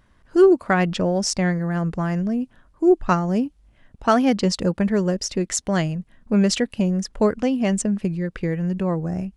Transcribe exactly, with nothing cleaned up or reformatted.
"Who?" cried Joel, staring around blindly. "Who, Polly?" Polly had just opened her lips to explain when Mister King's portly, handsome figure appeared in the doorway.